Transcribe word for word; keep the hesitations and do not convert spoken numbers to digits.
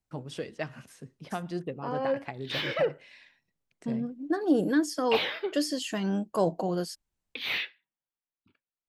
口水这样子，要么就是嘴巴都打开的状态。对、嗯，那你那时候就是选狗狗的时候